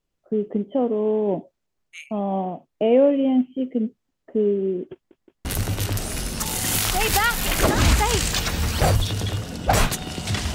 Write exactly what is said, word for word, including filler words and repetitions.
그 근처로 어 에올리안 씨 근 그 Stay back! It's not safe!